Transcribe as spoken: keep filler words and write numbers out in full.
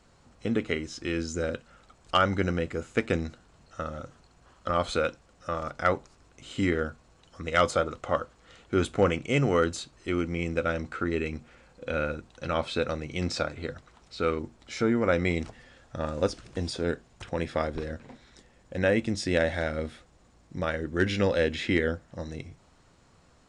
indicates is that I'm going to make a thicken uh, an offset uh, out here on the outside of the part. If it was pointing inwards, it would mean that I'm creating uh, an offset on the inside here. So to show you what I mean, uh, let's insert twenty-five there, and now you can see I have my original edge here on the